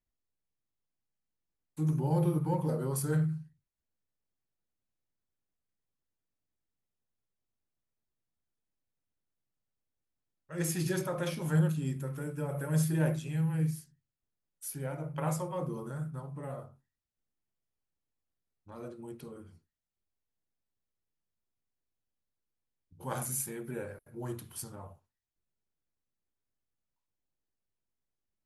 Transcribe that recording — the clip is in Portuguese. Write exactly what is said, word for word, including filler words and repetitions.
Tudo bom, tudo bom, Cláudio? E você? Esses dias tá até chovendo aqui, tá até, deu até uma esfriadinha, mas esfriada para Salvador, né? Não para nada de muito, quase sempre é muito, por sinal.